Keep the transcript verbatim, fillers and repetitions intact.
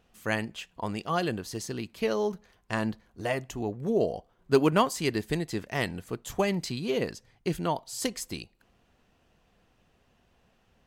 French on the island of Sicily killed and led to a war that would not see a definitive end for twenty years, if not sixty.